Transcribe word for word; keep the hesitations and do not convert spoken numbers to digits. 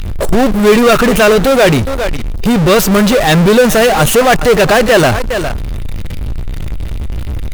खूप वेडी वाकडी चालवतोय गाडी. ही बस म्हणजे ॲम्ब्युलन्स आहे असे वाटते का काय त्याला?